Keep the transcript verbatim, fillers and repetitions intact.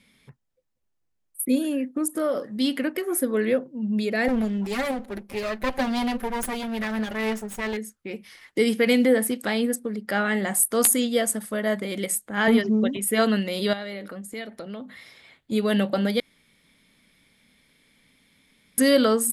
Sí, justo vi, creo que eso se volvió viral mundial, porque acá también en Perú, o sea, yo miraba en las redes sociales que de diferentes así países publicaban las dos sillas afuera del estadio, del Ujú. coliseo donde iba a ver el concierto, ¿no? Y bueno, cuando ya inclusive los